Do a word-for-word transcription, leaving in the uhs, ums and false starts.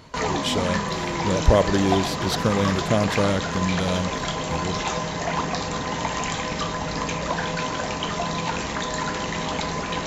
which uh, you know, the property is, is currently under contract, and um, we'll